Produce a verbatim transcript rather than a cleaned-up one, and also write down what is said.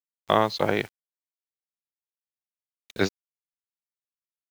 آه صحيح. إز